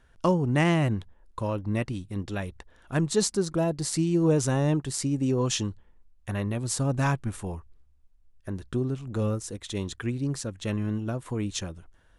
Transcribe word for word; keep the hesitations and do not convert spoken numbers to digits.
"Oh, Nan," called Nettie in delight, "I'm just as glad to see you as I am to see the ocean, and I never saw that before." And the two little girls exchanged greetings of genuine love for each other.